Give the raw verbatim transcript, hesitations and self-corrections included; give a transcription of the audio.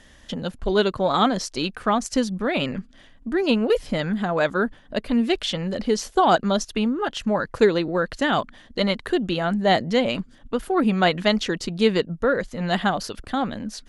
of political honesty crossed his brain, bringing with him, however, a conviction that his thought must be much more clearly worked out than it could be on that day, before he might venture to give it birth in the House of Commons.